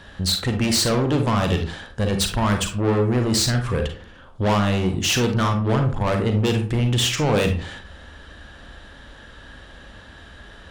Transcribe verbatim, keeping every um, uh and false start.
could be so divided that its parts were really separate, why should not one part admit of being destroyed?